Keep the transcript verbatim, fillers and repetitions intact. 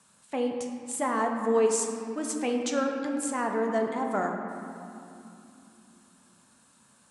faint, sad voice was fainter and sadder than ever.